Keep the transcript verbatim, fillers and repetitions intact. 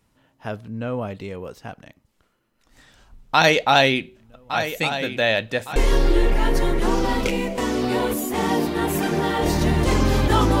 have no idea what's happening. I I I, I think I, that they are definitely. I,